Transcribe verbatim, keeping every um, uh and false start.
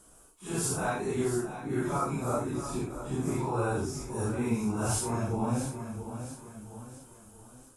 Just that you're you're talking about these two, two people as, as being less flamboyant.